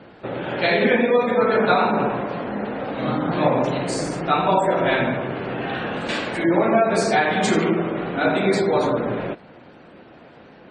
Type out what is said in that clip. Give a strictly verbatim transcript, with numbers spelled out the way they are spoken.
Can you do any work without your thumb? No, it's the thumb of your hand. If you don't have this attitude, nothing is possible.